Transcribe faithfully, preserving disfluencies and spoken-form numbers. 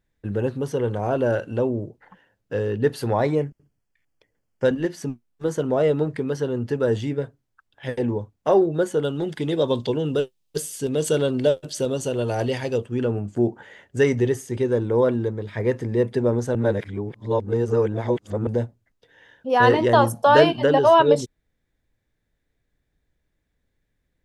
البنات مثلا على لو آه، لبس معين. فاللبس مثلا معين ممكن مثلا تبقى جيبة حلوة، او مثلا ممكن يبقى بنطلون بس مثلا لابسة مثلا عليه حاجة طويلة من فوق، زي دريس كده، اللي هو اللي من الحاجات اللي هي بتبقى مثلا ملك اللي زي اللي حوت فاهم ده. يعني انت فيعني ده ستايل ده اللي هو الستايل. مش